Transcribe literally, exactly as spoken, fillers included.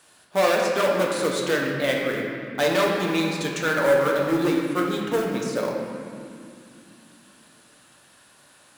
Horace, don't look so stern and angry. I know he means to turn over a new leaf, for he told me so.